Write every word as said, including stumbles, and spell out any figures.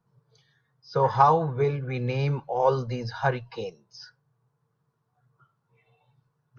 So how will we name all these hurricanes?